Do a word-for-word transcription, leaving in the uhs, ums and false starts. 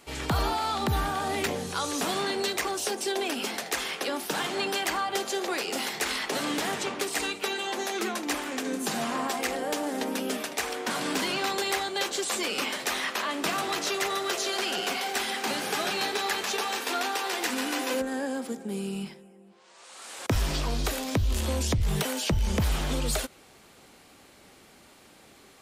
Oh my, I'm pulling you closer to me. You're finding it harder to breathe. The magic is taking over your mind entirely. I'm the only one that you see. I got what you want, what you need. Before you know it, you are falling in love with me.